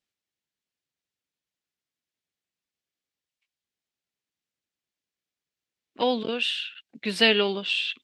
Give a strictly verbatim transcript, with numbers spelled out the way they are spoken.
Olur, güzel olur.